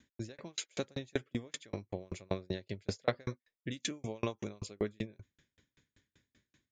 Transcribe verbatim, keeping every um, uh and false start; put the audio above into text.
Z jakąż przeto niecierpliwością, połączoną z niejakim przestrachem, liczył wolno płynące godziny.